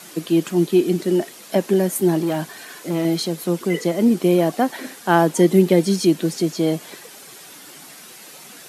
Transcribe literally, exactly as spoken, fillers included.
기 총기 인터넷 애플스나리아 셰프소크 제 아니 데야다 아 제dunga 지지도 제